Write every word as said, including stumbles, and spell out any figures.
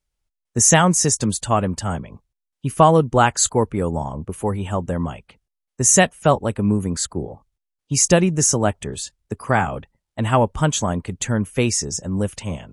The sound systems taught him timing. He followed Black Scorpio long before he held their mic. The set felt like a moving school. He studied the selectors, the crowd, and how a punchline could turn faces and lift hands.